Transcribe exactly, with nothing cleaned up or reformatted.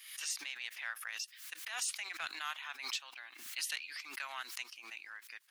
this may be a paraphrase, the best thing about not having children is that you can go on thinking that you're a good